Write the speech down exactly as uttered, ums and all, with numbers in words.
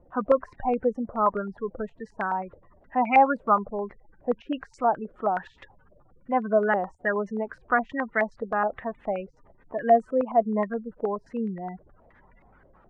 Her books, papers, and problems were pushed aside. Her hair was rumpled, her cheeks slightly flushed. Nevertheless, there was an expression of rest about her face that Leslie had never before seen there.